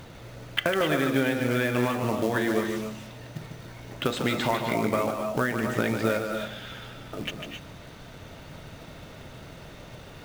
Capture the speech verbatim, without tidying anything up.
I really didn't do anything today, and I'm not going to bore you with just me talking about random things that